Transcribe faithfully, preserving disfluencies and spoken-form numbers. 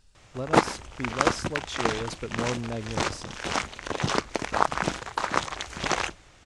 Let us be less luxurious but more magnificent.